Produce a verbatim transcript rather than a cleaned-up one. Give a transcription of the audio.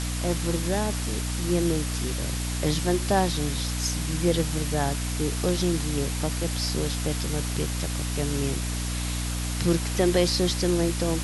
a verdade e a mentira. As vantagens de se viver a verdade, que hoje em dia qualquer pessoa espeta uma peta a qualquer momento, porque também as pessoas também estão